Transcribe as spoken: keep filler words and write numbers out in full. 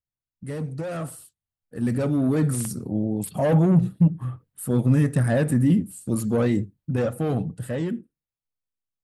جايب ضعف اللي جابه ويجز واصحابه في اغنية يا حياتي دي في اسبوعين ضعفهم، تخيل.